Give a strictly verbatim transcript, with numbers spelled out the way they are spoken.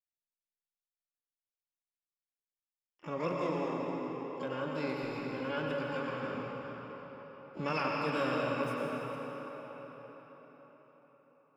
انا برضو كان عندي يعني انا عندي في الجامعه ملعب كده باسكت.